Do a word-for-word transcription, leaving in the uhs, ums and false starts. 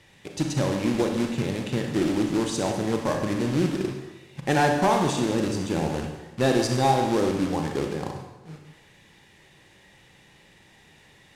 to tell you what you can and can't do with yourself and your property than you do. And I promise you, ladies and gentlemen, that is not a road you want to go down.